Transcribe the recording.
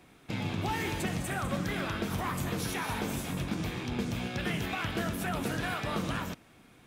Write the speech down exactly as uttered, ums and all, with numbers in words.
Wait until the mirror crosses shadows, and they find themselves in everlasting.